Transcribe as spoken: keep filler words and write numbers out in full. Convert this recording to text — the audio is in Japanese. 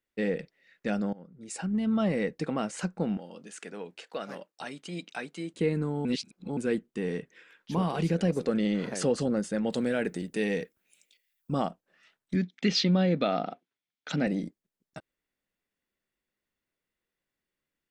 で、で、あの、に、さんねんまえ、っていうかまあ昨今もですけど、結構あはい。の、アイティー、アイティー 系のに人材って、まあありがたい重宝さことに、れますよね。はい。そうそうなんですね、求められていて、まあ、言ってしまえば、かなり